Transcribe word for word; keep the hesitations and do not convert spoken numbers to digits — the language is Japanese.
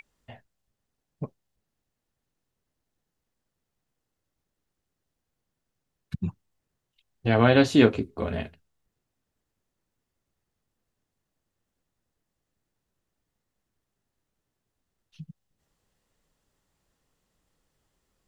やばいらしいよ、結構ね。